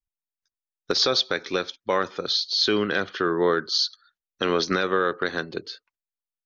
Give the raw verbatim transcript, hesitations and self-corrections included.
The suspect left Bathurst soon afterwards and was never apprehended.